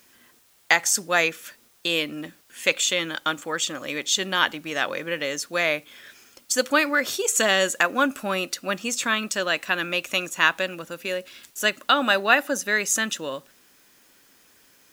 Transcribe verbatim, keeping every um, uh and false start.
ex-wife in fiction, unfortunately. It should not be that way, but it is, way. To the point where he says, at one point, when he's trying to, like, kind of make things happen with Ophelia, it's like, oh, my wife was very sensual.